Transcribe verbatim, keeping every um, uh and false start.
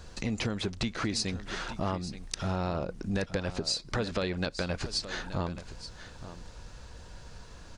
in terms of decreasing um, uh, net benefits, present value of net benefits. Um,